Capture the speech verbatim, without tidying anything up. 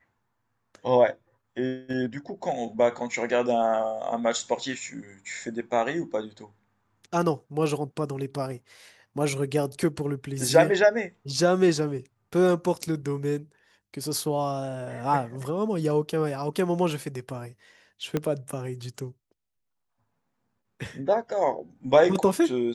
Ouais. Et du coup, quand, bah, quand tu regardes un, un match sportif, tu, tu fais des paris ou pas du tout? Ah non, moi je rentre pas dans les paris. Moi je regarde que pour le plaisir. Jamais, jamais. Jamais, jamais. Peu importe le domaine, que ce soit... euh, Ah, vraiment, il y a aucun... à aucun moment je fais des paris. Je fais pas de paris du tout. D'accord. Bah Toi t'en écoute, fais? euh,